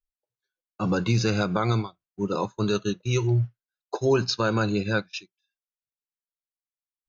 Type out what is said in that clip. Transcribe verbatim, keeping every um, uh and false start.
Aber dieser Herr Bangemann wurde auch von der Regierung Kohl zweimal hierher geschickt.